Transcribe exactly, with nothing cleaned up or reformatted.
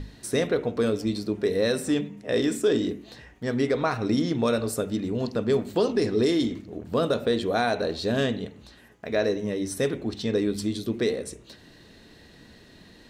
Sempre acompanha os vídeos do P S, é isso aí. Minha amiga Marli, mora no Samville um, também o Vanderlei, o Vanda Feijoada, a Jane, a galerinha aí sempre curtindo aí os vídeos do P S.